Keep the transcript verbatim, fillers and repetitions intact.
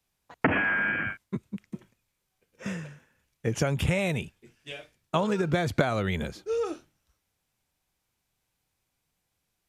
It's uncanny. Yep. Only the best ballerinas.